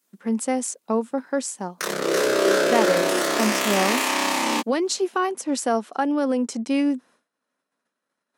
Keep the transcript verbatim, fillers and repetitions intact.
the princess over herself. That is, until when she finds herself unwilling to do